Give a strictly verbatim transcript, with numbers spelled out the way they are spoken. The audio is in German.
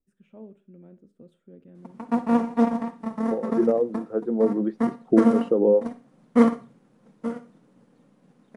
geschaut, wenn du meintest, du hast früher gerne. Boah, die Namen sind halt immer so richtig komisch, aber